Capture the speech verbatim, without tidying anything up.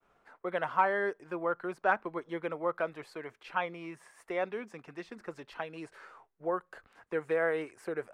We're going to hire the workers back, but we're, you're going to work under sort of Chinese standards and conditions because the Chinese work, they're very sort of